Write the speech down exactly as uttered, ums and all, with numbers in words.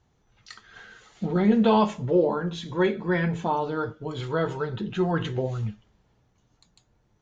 Randolph Bourne's great-grandfather was Reverend George Bourne.